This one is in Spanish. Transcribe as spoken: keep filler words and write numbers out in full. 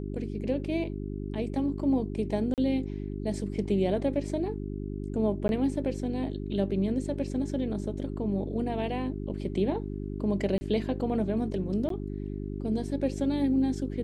porque creo que ahí estamos como quitándole la subjetividad a la otra persona, como ponemos a esa persona, la opinión de esa persona sobre nosotros como una vara objetiva, como que refleja cómo nos vemos ante el mundo, cuando esa persona es una subjetividad